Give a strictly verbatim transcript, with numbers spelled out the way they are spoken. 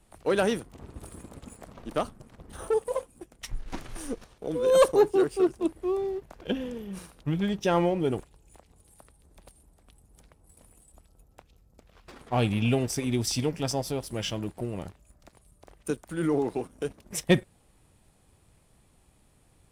Oh, il arrive. Il part. Oh merde, ok, ok. Je me suis dit qu'il y a un monde, mais non. Oh, il est long, est... il est aussi long que l'ascenseur, ce machin de con là. Peut-être plus long, gros.